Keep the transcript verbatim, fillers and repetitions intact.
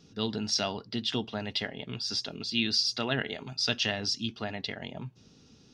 build and sell digital planetarium systems use Stellarium, such as ePlanetarium.